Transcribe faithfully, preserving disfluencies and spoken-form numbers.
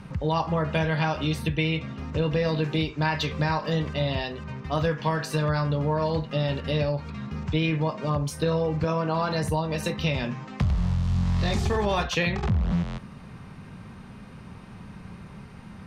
a lot more better how it used to be. It'll be able to beat Magic Mountain and other parks around the world, and it'll be um, still going on as long as it can. Thanks for watching.